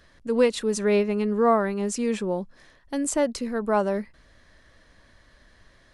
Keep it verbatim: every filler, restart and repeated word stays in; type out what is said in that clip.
The witch was raving and roaring as usual, and said to her brother,